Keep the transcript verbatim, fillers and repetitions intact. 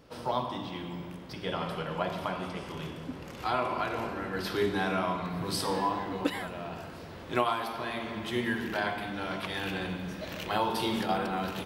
prompted you to get on Twitter? Why did you finally take the lead? I don't, I don't remember tweeting that. Um, it was so long ago. But, uh, you know, I was playing juniors back in uh, Canada, and my whole team got it, and I was